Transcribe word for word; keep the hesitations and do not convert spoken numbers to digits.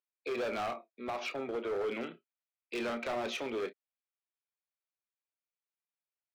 Elana, marche-ombre de renom, est l'incarnation de la